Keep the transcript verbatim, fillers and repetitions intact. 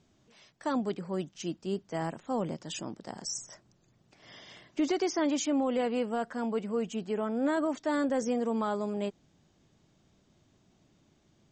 کمبودهای جدی در فعالیتشان بوده است. جزئیات سنجش مالیوی و کمبودهای جدی را نگفتند، از این رو معلوم نیست.